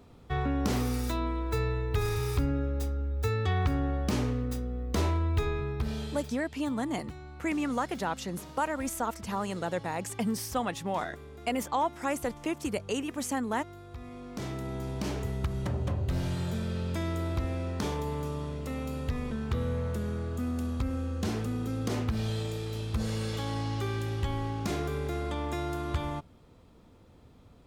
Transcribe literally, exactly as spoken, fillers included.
Like European linen, premium luggage options, buttery soft Italian leather bags, and so much more. And is all priced at fifty to eighty percent less.